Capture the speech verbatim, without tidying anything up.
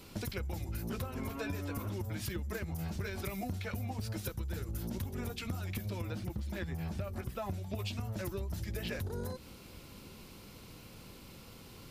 Stekle bomo, prodali modelete, pokupili si opremo, brez ramuke v mozke se bo delo. Pokupili računalnik in tole smo posneli, da predstavimo močno evropski dežel.